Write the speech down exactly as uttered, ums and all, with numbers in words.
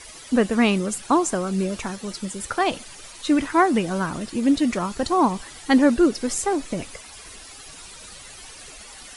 But the rain was also a mere trifle to Missus Clay. She would hardly allow it even to drop at all, and her boots were so thick.